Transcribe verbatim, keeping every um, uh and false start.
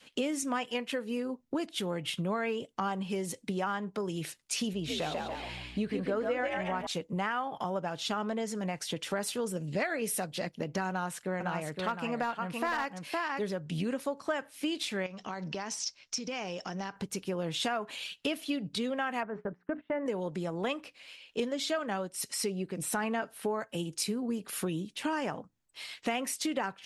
is my interview with George Noory on his Beyond Belief T V show. show. You can, you can go, go there, there and watch it now, all about shamanism and extraterrestrials, the very subject that Don Oscar and, and I, Oscar are talking, I are about. talking in fact, about. In fact, there's a beautiful clip featuring our guest today on that particular show. If you do not have a subscription, there will be a link in the show notes so you can sign up for a two-week free trial. Thanks to Doctor